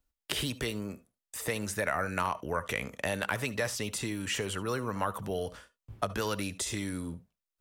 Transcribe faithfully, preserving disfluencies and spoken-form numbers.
keeping things that are not working. And I think Destiny two shows a really remarkable ability to